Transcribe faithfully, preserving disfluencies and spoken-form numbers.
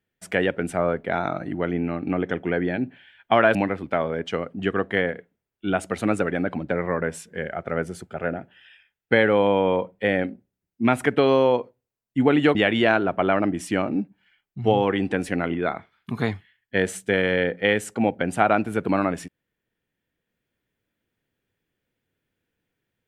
que haya pensado de que ah, igual y no, no le calculé bien. Ahora es un buen resultado. De hecho, yo creo que las personas deberían de cometer errores eh, a través de su carrera. Pero eh, más que todo, igual y yo cambiaría la palabra ambición uh-huh. por intencionalidad. Okay. Este, es como pensar antes de tomar una decisión.